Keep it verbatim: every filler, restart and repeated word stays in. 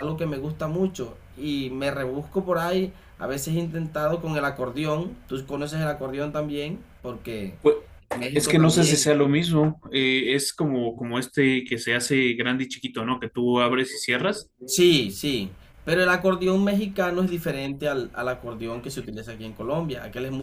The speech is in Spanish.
algo que me gusta mucho y me rebusco por ahí. A veces he intentado con el acordeón. ¿Tú conoces el acordeón también? Porque pues, es que no también... sé si sea lo mismo. Eh, es como, como este que se hace grande y chiquito, ¿no? Que tú abres y cierras. Sí, sí. Pero el acordeón mexicano es diferente al, al acordeón que se utiliza aquí en Colombia. Aquel es muy